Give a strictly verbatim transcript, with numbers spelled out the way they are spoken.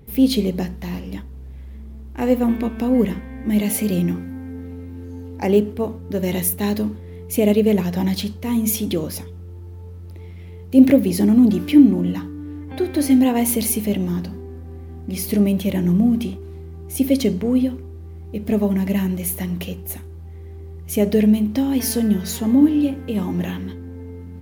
difficile battaglia. Aveva un po' paura, ma era sereno. Aleppo, dove era stato, si era rivelata una città insidiosa. D'improvviso non udì più nulla, tutto sembrava essersi fermato. Gli strumenti erano muti, si fece buio e provò una grande stanchezza. Si addormentò e sognò sua moglie e Omran.